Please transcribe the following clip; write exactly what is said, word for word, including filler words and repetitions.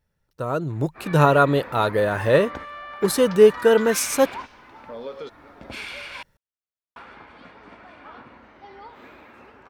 दान मुख्यधारा में आ गया है, उसे देखकर मैं सच